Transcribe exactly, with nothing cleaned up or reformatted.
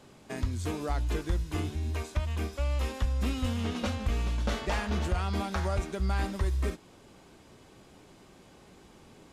And so rock to the beat. Mm. Dan Drummond was the man with the